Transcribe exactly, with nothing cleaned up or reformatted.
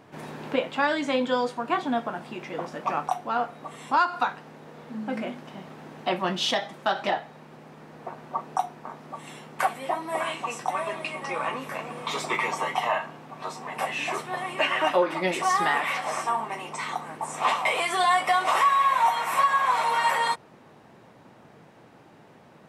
But yeah, Charlie's Angels. We're catching up on a few trailers that dropped. Wow. Wow, fuck. Okay. Okay. Everyone shut the fuck up. I think women can do anything. Just because they can doesn't mean they should. Oh, you're gonna get smacked. So many talents. It's like I'm